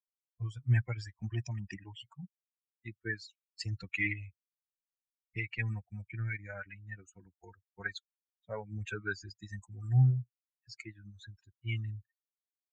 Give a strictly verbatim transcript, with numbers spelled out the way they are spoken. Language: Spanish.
O sea, me parece completamente ilógico y pues siento que, que, que uno como que no debería darle dinero solo por, por eso. O sea, muchas veces dicen como no, es que ellos nos entretienen,